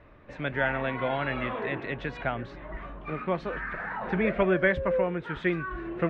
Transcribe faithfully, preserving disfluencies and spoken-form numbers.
some adrenaline going, and you, it, it just comes. And of course, to me, probably the best performance we've seen from